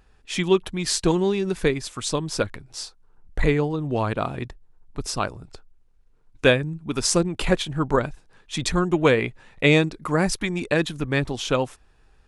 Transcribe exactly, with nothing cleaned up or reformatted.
She looked me stonily in the face for some seconds, pale and wide-eyed, but silent. Then, with a sudden catch in her breath, she turned away, and, grasping the edge of the mantel shelf,